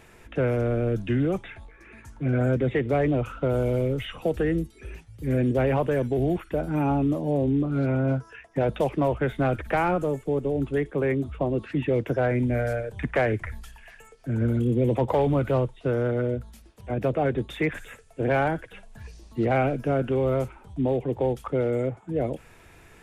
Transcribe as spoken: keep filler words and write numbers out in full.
uh, duurt. Uh, er zit weinig uh, schot in. En wij hadden er behoefte aan om uh, ja, toch nog eens naar het kader voor de ontwikkeling van het fysioterrein uh, te kijken. Uh, we willen voorkomen dat uh, ja, dat uit het zicht raakt. Ja, daardoor mogelijk ook uh, ja,